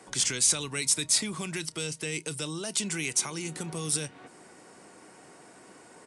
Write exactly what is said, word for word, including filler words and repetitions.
The orchestra celebrates the two hundredth birthday of the legendary Italian composer